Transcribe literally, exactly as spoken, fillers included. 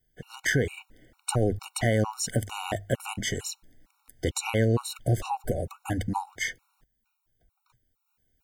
the tree told the tales of their adventures, the tales of Hobgob and Mulch.